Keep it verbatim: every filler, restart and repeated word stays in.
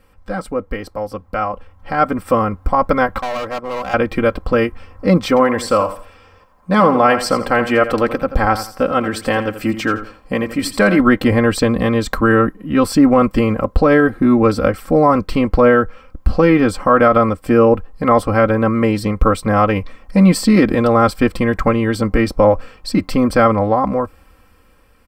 That's what baseball's about. Having fun, popping that collar, having a little attitude at the plate, enjoying yourself. Now in life, sometimes you have to look at the past to understand the future. And if you study Rickey Henderson and his career, you'll see one thing. A player who was a full-on team player, played his heart out on the field, and also had an amazing personality. And you see it in the last fifteen or twenty years in baseball. You see teams having a lot more